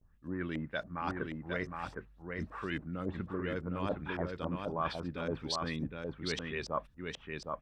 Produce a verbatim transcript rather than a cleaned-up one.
Really, that market really, rent, market rent improved notably overnight, and has done for the last few days. We've seen U S shares up, U S shares up